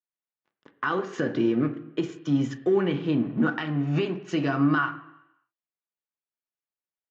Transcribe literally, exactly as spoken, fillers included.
Außerdem ist dies ohnehin nur ein winziger Ma...